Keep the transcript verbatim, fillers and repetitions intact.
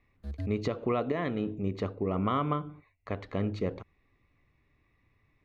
Ni chakula gani ni chakula mama katika nchi ya Tanzania?